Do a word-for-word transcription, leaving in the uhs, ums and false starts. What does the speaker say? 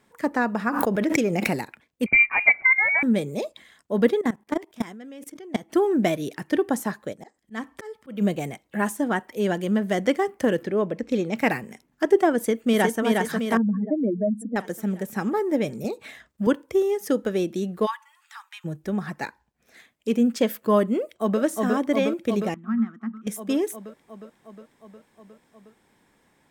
කතා බහක් ඔබට තිරෙන කළා. ඉතින් වෙන්නේ ඔබට නත්තල් කෑම මේසෙට නැතුම් බැරි අතුරු පසක් වෙන නත්තල් පුඩිම ගැන රසවත් ඒ වගේම වැදගත් තොරතුරු ඔබට තිලින කරන්න. අද දවසෙත් මේ රසවත් කතා බහට මෙල්බන් සිට අප සමග සම්බන්ධ වෙන්නේ වෘත්තීය සූපවේදී ගෝඩන් තම්බිමුත්තු මහතා. ඉතින් චෙෆ් ගෝඩන් ඔබව සාදරයෙන් පිළිගන්නවා නැවතත් එස් බී එස්